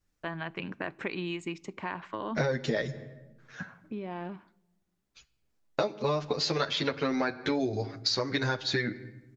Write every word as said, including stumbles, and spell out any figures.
then I think they're pretty easy to care for. Okay. Yeah. Oh, well, I've got someone actually knocking on my door, so I'm going to have to